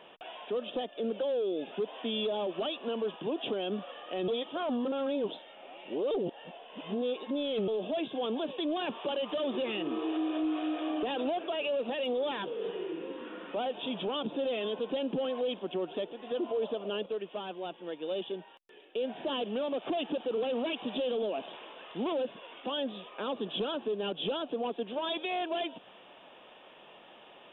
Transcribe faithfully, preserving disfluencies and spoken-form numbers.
Georgia Tech in the goal with the uh, white numbers, blue trim, and whoa, hoist one, lifting left, but it goes in. That looked like it was heading left, but she drops it in. It's a ten-point lead for Georgia Tech. fifty-seven forty-seven, nine thirty-five left in regulation. Inside, Miller McCoy tipped it away right to Jada Lewis. Lewis finds Allison Johnson. Now Johnson wants to drive in, right?